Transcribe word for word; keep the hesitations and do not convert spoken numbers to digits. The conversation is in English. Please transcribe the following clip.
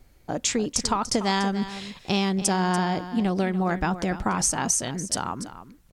a treat to talk to them and, uh, you know, learn more about their process and, um,